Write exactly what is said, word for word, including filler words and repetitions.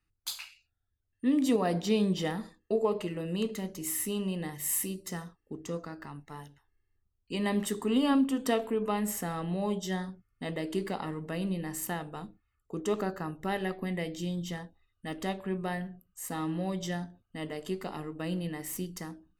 Mji wa Jinja uko kilomita tisini na sita kutoka Kampala. Inamchukulia mtu takriban saa moja na dakika arobaini na saba kutoka Kampala kwenda Jinja na takriban saa moja na dakika arobaini na sita